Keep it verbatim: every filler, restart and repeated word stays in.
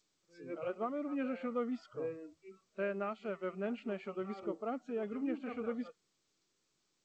Ale dbamy również o środowisko. Te nasze wewnętrzne środowisko pracy, jak również to środowisko